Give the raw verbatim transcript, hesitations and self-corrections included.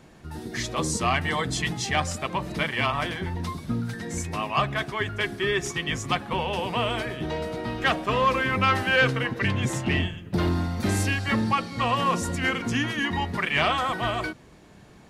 что сами очень часто повторяем слова какой-то песни незнакомой, которую на ветры принесли. Себе под нос твердим упрямо: